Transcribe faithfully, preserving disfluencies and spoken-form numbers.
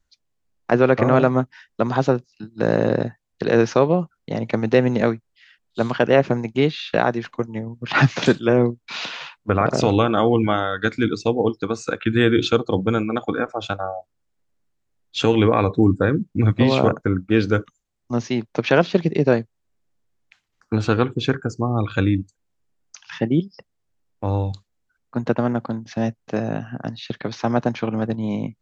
عايز اقول لك ان هو اه. لما لما حصلت ال- الاصابه، يعني كان متضايق مني قوي. لما خد اعفاء من الجيش قعد يشكرني والحمد لله. بالعكس والله، انا اول ما جات لي الاصابه قلت بس اكيد هي دي اشاره ربنا ان انا اخد اعفاء عشان شغلي بقى على طول، فاهم؟ مفيش هو وقت للجيش ده. نصيب. طب شغال في شركه ايه طيب؟ انا شغال في شركه اسمها الخليل. الخليل. اه. كنت اتمنى كنت سمعت آه، عن الشركه، بس عامه شغل مدني